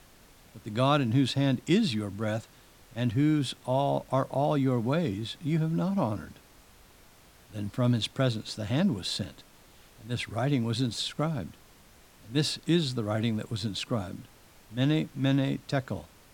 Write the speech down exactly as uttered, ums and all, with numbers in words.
But the God in whose hand is your breath, and whose all are all your ways, you have not honored. Then from his presence the hand was sent, and this writing was inscribed. And this is the writing that was inscribed: Mene, Mene, Tekel,